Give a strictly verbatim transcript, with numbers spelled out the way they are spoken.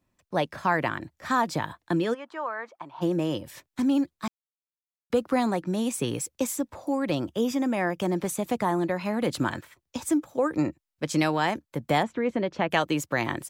Like Cardon, Kaja, Amelia George, and Hey Mave. I mean, a big brand like Macy's is supporting Asian American and Pacific Islander Heritage Month. It's important. But you know what? The best reason to check out these brands